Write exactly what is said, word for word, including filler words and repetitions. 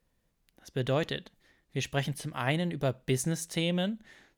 Das bedeutet, wir sprechen zum einen über Business-Themen,